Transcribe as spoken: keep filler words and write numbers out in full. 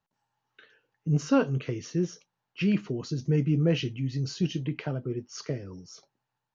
In certain cases, G-forces may be measured using suitably calibrated scales.